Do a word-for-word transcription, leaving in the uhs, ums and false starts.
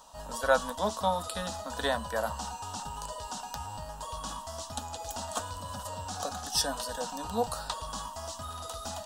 Зарядний блок, окей, на три ампера. Подключаем зарядный блок.